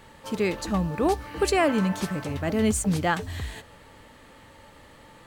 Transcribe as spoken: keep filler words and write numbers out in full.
티를 처음으로 호주에 알리는 기회를 마련했습니다.